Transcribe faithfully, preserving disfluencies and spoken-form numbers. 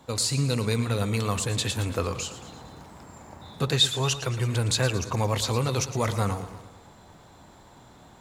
del cinc de novembre de mil nou-cents seixanta-dos. Tot és fosc amb llums encesos, com a Barcelona a dos quarts de nou.